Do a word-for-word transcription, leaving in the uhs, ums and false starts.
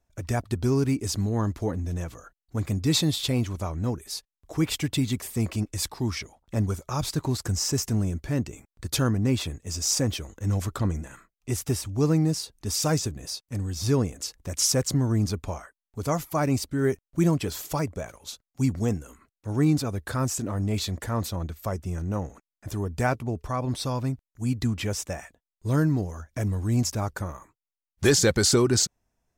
Adaptability is more important than ever. When conditions change without notice, quick strategic thinking is crucial. And with obstacles consistently impending, determination is essential in overcoming them. It's this willingness, decisiveness, and resilience that sets Marines apart. With our fighting spirit, we don't just fight battles, we win them. Marines are the constant our nation counts on to fight the unknown. And through adaptable problem solving, we do just that. Learn more at marines dot com. This episode is